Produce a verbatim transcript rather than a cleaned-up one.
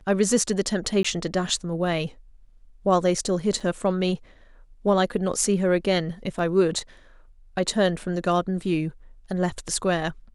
I resisted the temptation to dash them away, while they still hid her from me, while I could not see her again if I would. I turned from the garden view and left the square.